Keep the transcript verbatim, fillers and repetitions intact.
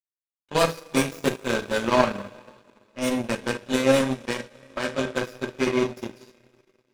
First faceth the lawn, and the Bethlehem Bible Presbyterian Church.